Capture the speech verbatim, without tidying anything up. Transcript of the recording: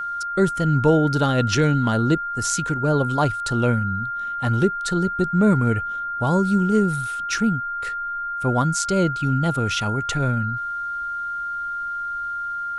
Earth and bold did I adjourn my lip the secret well of life to learn, and lip to lip it murmured, while you live, drink, for once dead you never shall return.